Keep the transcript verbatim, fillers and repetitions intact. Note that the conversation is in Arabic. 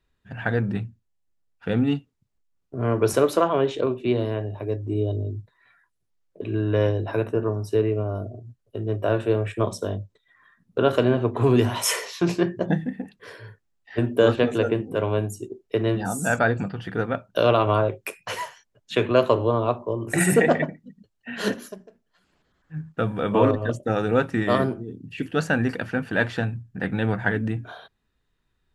الحاجات دي، فاهمني؟ آه، بس انا بصراحه ماليش قوي فيها يعني الحاجات دي يعني. ال- الحاجات الرومانسيه دي ما اللي انت عارف هي مش ناقصه يعني. لا خلينا في الكوميدي احسن. انت بص شكلك انت مثلا، رومانسي يا عم عيب نمس. عليك ما تقولش كده بقى. اولع معاك. شكلها خربانه معاك خالص. طب بقول لك يا اه. اسطى دلوقتي، آه، شفت مثلا ليك افلام في الاكشن الاجنبي والحاجات دي؟